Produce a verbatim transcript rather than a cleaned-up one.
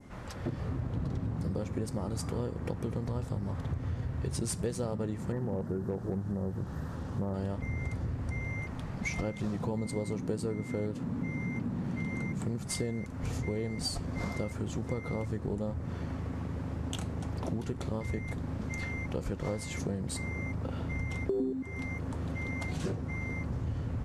Zum Beispiel, dass man alles doppelt und dreifach macht. Jetzt ist es besser, aber die Framerate ist auch unten, also naja. Schreibt in die Comments, was euch besser gefällt. fünfzehn Frames, dafür super Grafik oder gute Grafik, dafür dreißig Frames.